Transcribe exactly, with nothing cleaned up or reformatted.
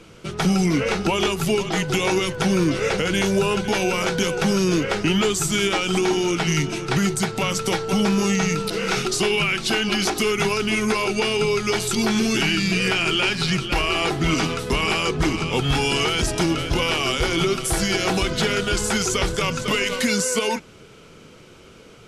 Cool, while I fuck you direction. Anyone but what they cool. You know say I know only Beauty Pastor Kumuyi. So I change the story when you raw wow Sumuyi. Emi Alaji Pablo, Pablo, Omo Escobar. Hello T M Genesis, I got bacon so